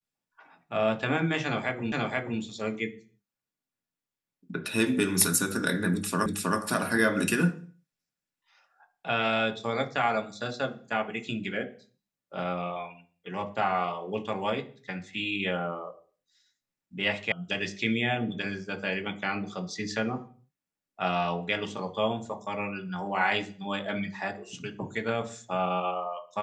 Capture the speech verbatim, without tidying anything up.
آه تمام ماشي، أنا بحب أنا بحب المسلسلات جدا. بتحب المسلسلات الأجنبية؟ اتفرجت اتفرجت على حاجة قبل كده؟ آه اتفرجت على مسلسل بتاع بريكنج باد، آه اللي هو بتاع والتر وايت. كان فيه آه بيحكي عن مدرس كيمياء. المدرس ده تقريبا كان عنده خمسين سنة، آه وجاله سرطان، فقرر إن هو عايز إن هو يأمن حياة أسرته كده. فقرر